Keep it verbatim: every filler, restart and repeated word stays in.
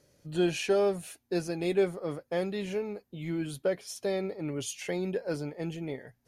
Dushuv is a native of Andijan, Uzbekistan and was trained as an engineer.